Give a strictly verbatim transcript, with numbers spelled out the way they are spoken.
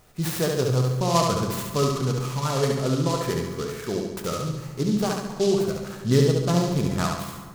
He said that her father had spoken of hiring a lodging for a short term in that quarter near the banking house,